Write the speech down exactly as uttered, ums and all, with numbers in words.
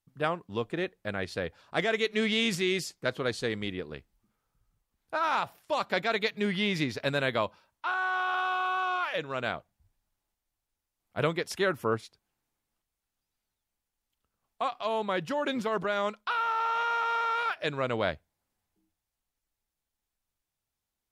down, look at it, and I say, I got to get new Yeezys. That's what I say immediately. Ah, fuck, I got to get new Yeezys. And then I go, ah, and run out. I don't get scared first. Uh-oh, my Jordans are brown. Ah, and run away.